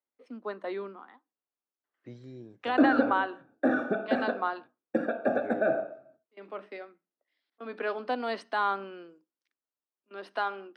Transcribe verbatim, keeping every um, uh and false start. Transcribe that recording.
cincuenta y uno, ¿eh? Sí. Gana el mal. Gana el mal. cien por ciento. Bueno, mi pregunta no es tan... No es tan